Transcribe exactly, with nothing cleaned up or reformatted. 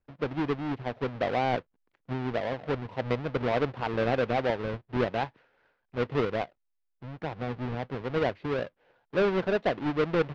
ดับเบิลยู ดับเบิลยู ไทยคนแบบว่ามีแบบว่าคนคอมเมนต์กันเป็นร้อยเป็นพันเลยนะเดี๋ยวนะบอกเลยเดือดนะในเพจอะกลับมาจริงครับผมก็ไม่อยากเชื่อแล้ววันนี้เขาจะจัดอีเวนต์เดิน